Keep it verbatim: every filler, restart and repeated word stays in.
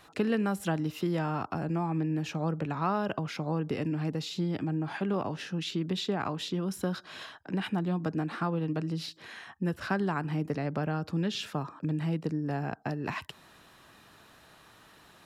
كل النظرة اللي فيها نوع من شعور بالعار أو شعور بأنه هيدا الشيء منه حلو أو شو شيء بشع أو شيء وسخ، نحن اليوم بدنا نحاول نبلش نتخلى عن هيدا العبارات ونشفى من هيدا الأحكام.